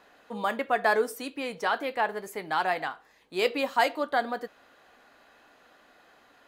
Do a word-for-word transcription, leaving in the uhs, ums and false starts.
మండిపడ్డారు సిపిఐ జాతీయ కార్యదర్శి నారాయణ. ఏపీ హైకోర్టు అనుమతి